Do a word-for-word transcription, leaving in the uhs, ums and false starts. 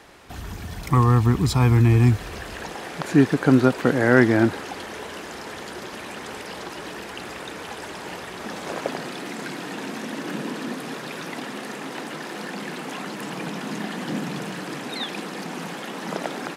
or wherever it was hibernating. Let's see if it comes up for air again.